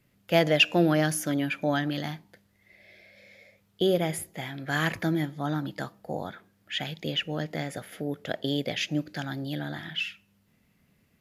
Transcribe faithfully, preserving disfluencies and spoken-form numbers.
Kedves, komoly asszonyos Holmi lett. Éreztem, vártam-e valamit akkor? Sejtés volt ez a furcsa, édes, nyugtalan nyilalás?